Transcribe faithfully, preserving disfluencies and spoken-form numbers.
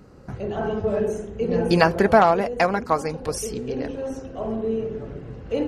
In altre parole, è una cosa impossibile.